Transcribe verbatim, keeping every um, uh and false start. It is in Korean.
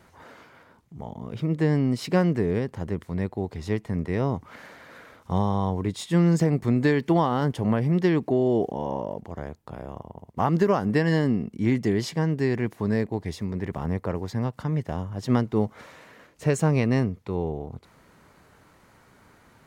뭐 힘든 시간들 다들 보내고 계실 텐데요. 어, 우리 취준생 분들 또한 정말 힘들고 어, 뭐랄까요, 마음대로 안 되는 일들, 시간들을 보내고 계신 분들이 많을 거라고 생각합니다. 하지만 또 세상에는 또